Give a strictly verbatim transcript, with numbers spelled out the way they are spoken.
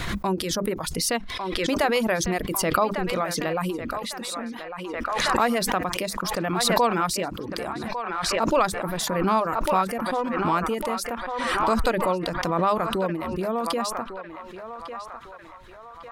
onkin sopivasti se, onkin mitä vihreys merkitsee kaupunkilaisille lähiympäristössämme. Aiheesta ovat keskustelemassa kolme asiantuntijaamme. Apulaisprofessori Noora Fagerholm maantieteestä, tohtorikoulutettava Laura Tuominen biologiasta